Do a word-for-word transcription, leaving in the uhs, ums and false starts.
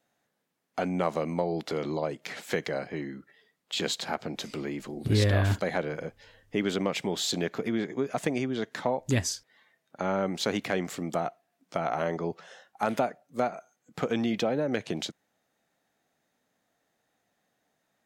another Mulder-like figure who just happened to believe all this yeah. stuff. They had a he was a much more cynical. He was I think he was a cop. Yes. Um, so he came from that that angle, and that that put a new dynamic into.